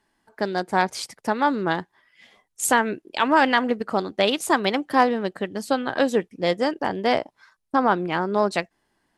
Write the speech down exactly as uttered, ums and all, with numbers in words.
hakkında tartıştık, tamam mı? Sen ama önemli bir konu değil. Sen benim kalbimi kırdın. Sonra özür diledin. Ben de tamam ya, ne olacak